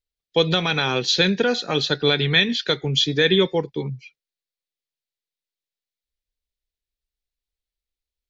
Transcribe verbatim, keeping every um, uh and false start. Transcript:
Pot demanar als centres els aclariments que consideri oportuns.